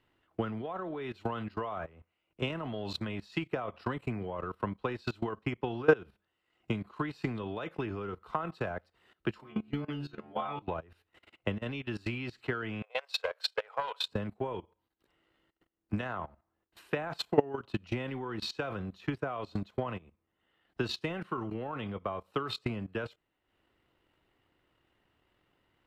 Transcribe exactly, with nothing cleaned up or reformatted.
When waterways run dry, animals may seek out drinking water from places where people live, increasing the likelihood of contact between humans and wildlife and any disease-carrying insects they host, end quote. Now, fast forward to January seventh, two thousand twenty. The Stanford warning about thirsty and desperate